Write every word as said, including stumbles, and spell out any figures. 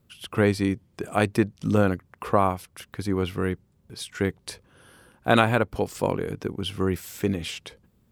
It's crazy. I did learn a craft because he was very strict. And I had a portfolio that was very finished.